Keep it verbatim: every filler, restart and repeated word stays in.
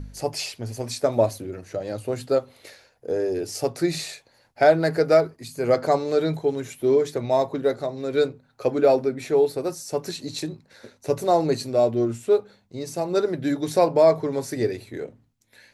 Satış, mesela satıştan bahsediyorum şu an. Yani sonuçta e, satış her ne kadar işte rakamların konuştuğu, işte makul rakamların kabul aldığı bir şey olsa da satış için, satın alma için daha doğrusu insanların bir duygusal bağ kurması gerekiyor.